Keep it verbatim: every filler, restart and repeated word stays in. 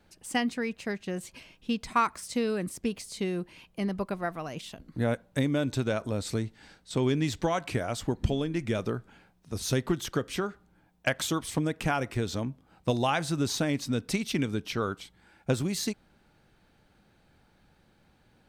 century churches he talks to and speaks to in the book of Revelation. Yeah, amen to that, Leslie. So in these broadcasts, we're pulling together the sacred scripture, excerpts from the catechism, the lives of the saints, and the teaching of the church as we seek